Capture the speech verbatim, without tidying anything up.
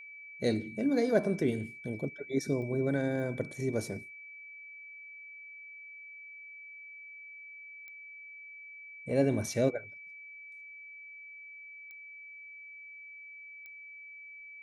Él, él me cayó bastante bien. Encuentro que hizo muy buena participación. Era demasiado caro.